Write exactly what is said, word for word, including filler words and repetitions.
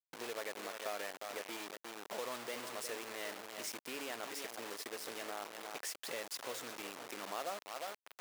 δούλευα για τη McLaren, γιατί ο Ρον Ντένις μας έδινε εισιτήρια να επισκεφτούμε το Silverstone για να σηκώσουμε την, την ομάδα.